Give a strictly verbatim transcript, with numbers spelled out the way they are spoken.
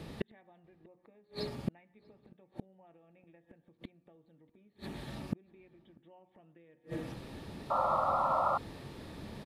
which have one hundred workers, ninety percent of whom are earning less than fifteen thousand rupees, will be able to draw from their